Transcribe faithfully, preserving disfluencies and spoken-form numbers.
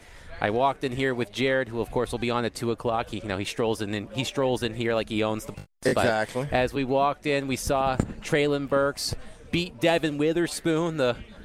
I walked in here with Jared, who of course will be on at two o'clock. He, you know, he strolls in, he strolls in here like he owns the place. Exactly. But as we walked in, we saw Traylon Burks beat Devin Witherspoon, the